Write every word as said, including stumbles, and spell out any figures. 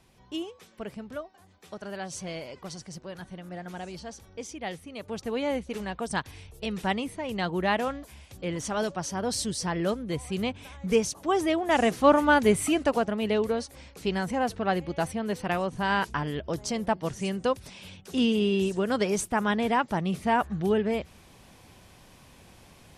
Y, por ejemplo, otra de las eh, cosas que se pueden hacer en verano maravillosas es ir al cine. Pues te voy a decir una cosa. En Paniza inauguraron el sábado pasado su salón de cine después de una reforma de ciento cuatro mil euros financiadas por la Diputación de Zaragoza al ochenta por ciento. Y, bueno, de esta manera Paniza vuelve